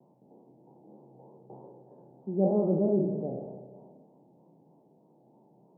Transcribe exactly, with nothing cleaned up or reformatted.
Я благодарю тебя.